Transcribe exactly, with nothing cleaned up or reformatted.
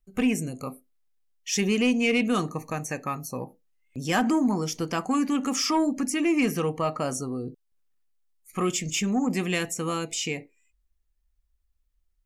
признаков. Шевеление ребенка, в конце концов. Я думала, что такое только в шоу по телевизору показывают. Впрочем, чему удивляться вообще?